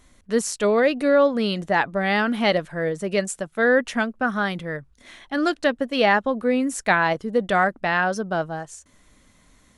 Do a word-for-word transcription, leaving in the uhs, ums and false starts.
The Story Girl leaned that brown head of hers against the fir trunk behind her and looked up at the apple-green sky through the dark boughs above us.